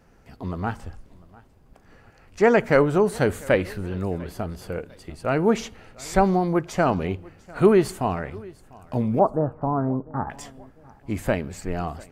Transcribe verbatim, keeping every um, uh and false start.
on the matter. Jellicoe was also faced with enormous uncertainties. I wish someone would tell me who is firing and what they're firing at, he famously asked.